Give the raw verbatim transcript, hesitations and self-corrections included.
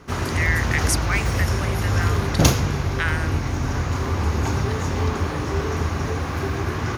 their ex-wife had weighed them out. Um,